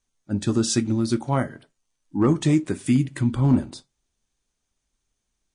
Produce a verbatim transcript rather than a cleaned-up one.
until the signal is acquired. Rotate the feed component.